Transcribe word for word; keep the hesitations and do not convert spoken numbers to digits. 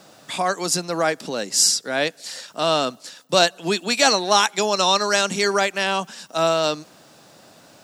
heart was in the right place, right? Um, but we, we got a lot going on around here right now. Um,